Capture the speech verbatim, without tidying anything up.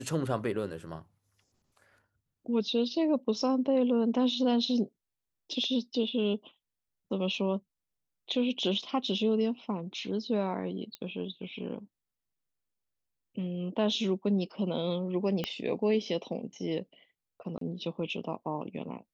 称不上悖论的是吗？我觉得这个不算悖论，但是但是就是就是怎么说，就是只是它只是有点反直觉而已，就是就是嗯，但是如果你可能如果你学过一些统计，可能你就会知道哦，原来